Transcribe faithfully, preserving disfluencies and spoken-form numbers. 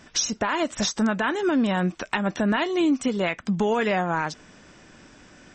Считается, что на данный момент эмоциональный интеллект более важен.